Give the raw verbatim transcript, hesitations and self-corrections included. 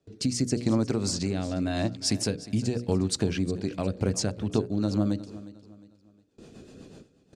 tisíce kilometrov vzdialené, síce ide o ľudské životy, ale predsa tuto u nás máme